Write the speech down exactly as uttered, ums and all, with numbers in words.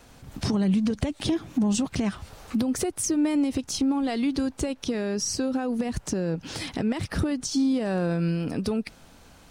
Pour la ludothèque, bonjour Claire. Donc cette semaine, effectivement, la ludothèque sera ouverte mercredi, euh, donc